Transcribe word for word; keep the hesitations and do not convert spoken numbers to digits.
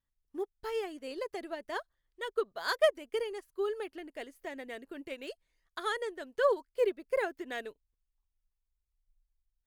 ముప్పై అయిదేళ్ళ తరువాత నాకు బాగా దగ్గరైన స్కూల్మేట్లను కలుస్తానని అనుకుంటేనే ఆనందంతో ఉక్కిరిబిక్కిరి అవుతున్నాను.